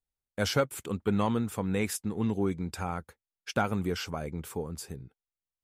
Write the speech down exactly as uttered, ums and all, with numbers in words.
Erschöpft und benommen vom nächsten unruhigen Tag starren wir schweigend vor uns hin.